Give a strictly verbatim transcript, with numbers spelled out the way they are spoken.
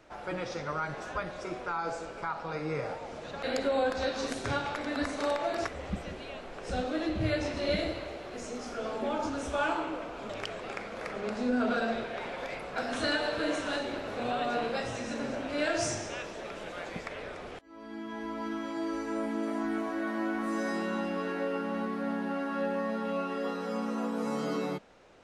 Finishing around twenty thousand cattle a year. Can our judges have to bring us forward? So our winning pair today, this is from Mortimer's Farm. And we do have a, a reserve placement for the best exhibiting pairs.